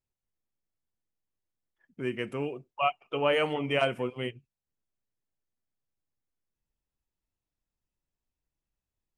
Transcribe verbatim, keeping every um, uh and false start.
De que tú, tú vayas mundial por mí.